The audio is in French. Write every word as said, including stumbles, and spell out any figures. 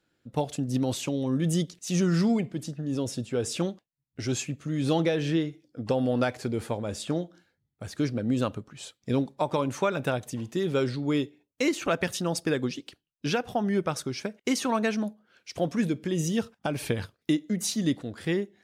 porte une dimension ludique. Si je joue une petite mise en situation, je suis plus engagé dans mon acte de formation parce que je m'amuse un peu plus. Et donc, encore une fois, l'interactivité va jouer et sur la pertinence pédagogique, j'apprends mieux par ce que je fais, et sur l'engagement. Je prends plus de plaisir à le faire. Et utile et concret,